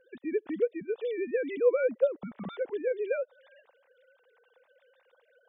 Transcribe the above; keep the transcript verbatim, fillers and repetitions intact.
Partire prima di uscire gli anni novanta, cultura quegli anni là.